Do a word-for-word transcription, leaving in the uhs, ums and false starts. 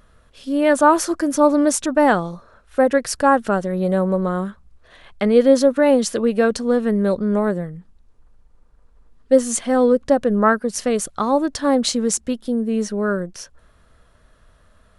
He has also consulted Mister Bell, Frederick's godfather, you know, Mamma, and it is arranged that we go to live in Milton Northern." Missus Hale looked up in Margaret's face all the time she was speaking these words.